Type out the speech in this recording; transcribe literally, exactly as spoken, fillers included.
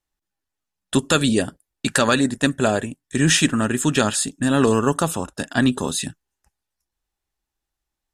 Tuttavia, i Cavalieri Templari riuscirono a rifugiarsi nella loro roccaforte a Nicosia.